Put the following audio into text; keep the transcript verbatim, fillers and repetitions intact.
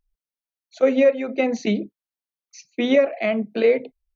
So here you can see sphere and plate.